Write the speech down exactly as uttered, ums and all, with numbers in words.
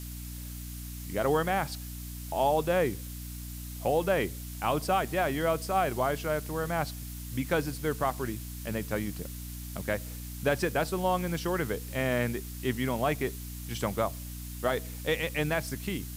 You got to wear a mask all day, whole day, outside. Yeah, you're outside. Why should I have to wear a mask? Because it's their property and they tell you to. Okay? That's it. That's the long and the short of it. And if you don't like it, just don't go. Right? And, and that's the key.